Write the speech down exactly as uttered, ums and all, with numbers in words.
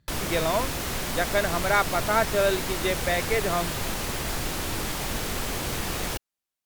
गेलहुँ जखन हमरा पता चलल कि जे पैकेज हम